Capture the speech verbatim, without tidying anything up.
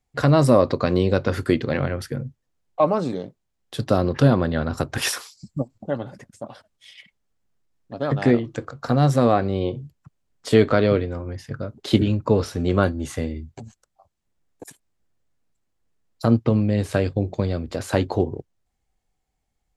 金沢とか新潟、福井とかにもありますけどね。あ、マジでちょっとあの、富山にはなかったけど。富山なんてさ。まあ、富山ないやろ。福井とか金沢に中華料理のお店がキリンコースにまんにせんえん。広東明細香港ヤムチャ最高炉。